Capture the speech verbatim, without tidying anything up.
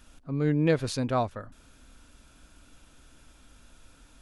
A magnificent offer.